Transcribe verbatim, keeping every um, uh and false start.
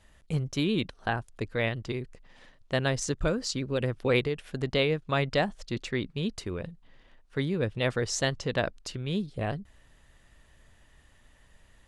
"Indeed," laughed the Grand Duke. "Then I suppose you would have waited for the day of my death to treat me to it, for you have never sent it up to me yet."